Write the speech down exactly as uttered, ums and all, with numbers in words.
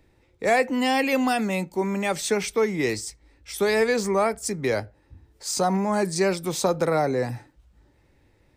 И отняли, маменька, у меня все, что есть, что я везла к тебе. Саму одежду содрали.